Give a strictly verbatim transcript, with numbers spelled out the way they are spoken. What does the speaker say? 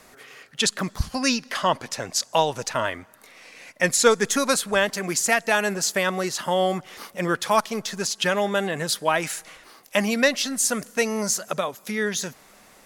Just complete competence all the time. And so the two of us went and we sat down in this family's home and we were talking to this gentleman and his wife, and he mentioned some things about fears of